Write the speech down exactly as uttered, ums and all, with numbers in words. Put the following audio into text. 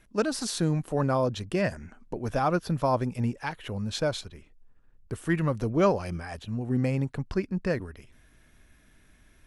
Let us assume foreknowledge again, but without its involving any actual necessity. The freedom of the will, I imagine, will remain in complete integrity.